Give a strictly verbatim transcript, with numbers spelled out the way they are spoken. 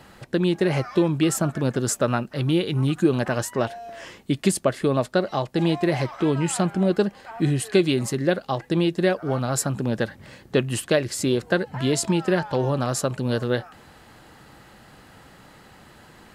метр хәтті он бес сантиметр станан әме нек өңі тағыстылар. Иккис Парфеновтар алты метр хәтті он үч сантиметр, үхіскі Венселлер алты метр он сантиметр, төрдүскі Алексеевтар бес метр тоғыз сантиметр.